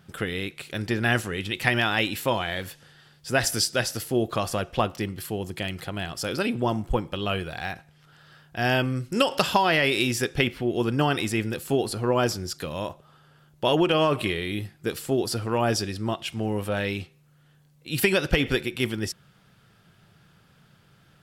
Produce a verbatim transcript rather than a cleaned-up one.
critic and did an average, and it came out eighty-five. So that's the that's the forecast I'd plugged in before the game came out. So it was only one point below that. Um, not the high eighties that people, or the nineties even, that Forza Horizon's got. But I would argue that Forza Horizon is much more of a... You think about the people that get given this